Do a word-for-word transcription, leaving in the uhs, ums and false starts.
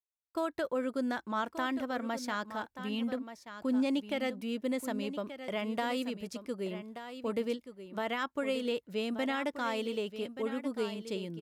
തെക്കോട്ട് ഒഴുകുന്ന മാർത്താണ്ഡവർമ്മ ശാഖ വീണ്ടും കുഞ്ഞനിക്കര ദ്വീപിന് സമീപം രണ്ടായി വിഭജിക്കുകയും ഒടുവിൽ വരാപ്പുഴയിലെ വേമ്പനാട് കായലിലേക്ക് ഒഴുകുകയും ചെയ്യുന്നു.